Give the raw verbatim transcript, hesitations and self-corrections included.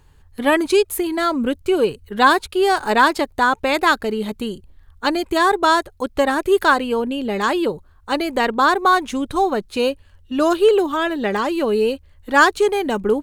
રણજીતસિંહના મૃત્યુએ રાજકીય અરાજકતા પેદા કરી હતી અને ત્યારબાદ ઉત્તરાધિકારીઓની લડાઈઓ અને દરબારમાં જૂથો વચ્ચે લોહીલુહાણ લડાઈઓએ રાજ્યને નબળું